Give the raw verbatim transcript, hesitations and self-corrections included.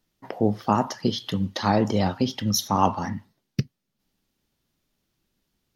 Pro Fahrtrichtung Teil der Richtungsfahrbahn.